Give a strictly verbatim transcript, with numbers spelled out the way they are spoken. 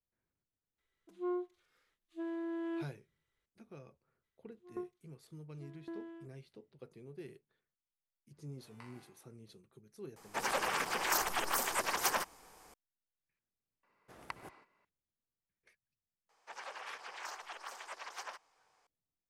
はい。だから、これって今その場にいる人、いない人とかっていうので、一人称、二人称、三人称の区別をやってます。